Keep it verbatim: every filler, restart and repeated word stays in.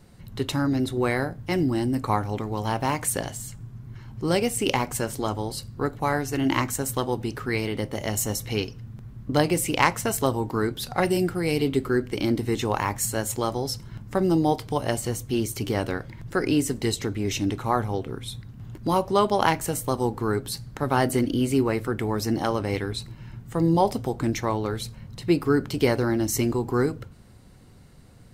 determines where and when the cardholder will have access. Legacy access levels requires that an access level be created at the S S P. Legacy access level groups are then created to group the individual access levels from the multiple S S Ps together for ease of distribution to cardholders. While global access level groups provides an easy way for doors and elevators from multiple controllers to be grouped together in a single group,